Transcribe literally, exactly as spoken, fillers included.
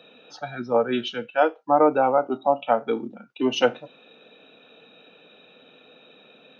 هزاره شرکت مرا دعوت به کار کرده بودند که به شرکت